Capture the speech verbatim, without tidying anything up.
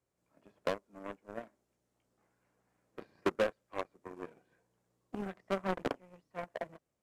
I just felt no one's around. This is the best possible news. You worked so hard to cure yourself, and